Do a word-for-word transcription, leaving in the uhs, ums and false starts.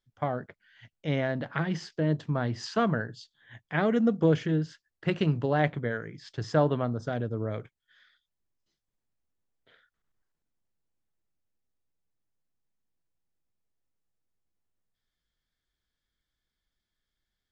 park, and I spent my summers out in the bushes picking blackberries to sell them on the side of the road.